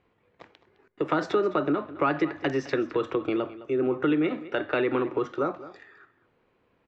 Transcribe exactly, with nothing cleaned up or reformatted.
First வந்து பார்த்தீங்கன்னா project assistant post, ஓகேங்களா. இது முற்றிலுமே தற்காலிகமான போஸ்ட் தான்.